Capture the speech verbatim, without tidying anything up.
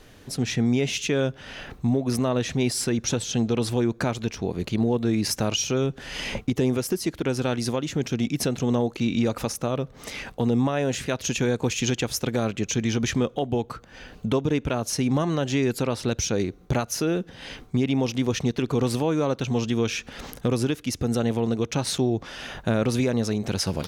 się mieście mógł znaleźć miejsce i przestrzeń do rozwoju każdy człowiek, i młody, i starszy. I te inwestycje, które zrealizowaliśmy, czyli i Centrum Nauki, i Aquastar, one mają świadczyć o jakości życia w Stargardzie, czyli żebyśmy obok dobrej pracy i mam nadzieję coraz lepszej pracy mieli możliwość nie tylko rozwoju, ale też możliwość rozrywki, spędzania wolnego czasu, rozwijania zainteresowań.